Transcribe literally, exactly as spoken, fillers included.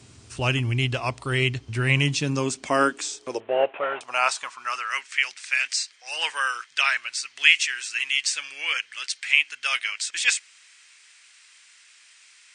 flooding. We need to upgrade drainage in those parks. So the ball players have been asking for another outfield fence. All of our diamonds, the bleachers, they need some wood. Let's paint the dugouts. It's just